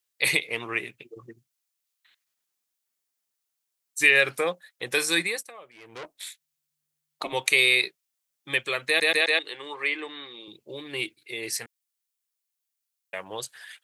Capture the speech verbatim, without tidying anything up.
en re ¿cierto? Entonces, hoy día estaba viendo como que me plantean en un reel un un, eh, escena, digamos,